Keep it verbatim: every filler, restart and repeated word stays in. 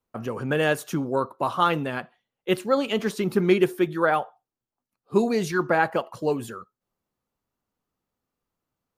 of Joe Jimenez to work behind that. It's really interesting to me to figure out who is your backup closer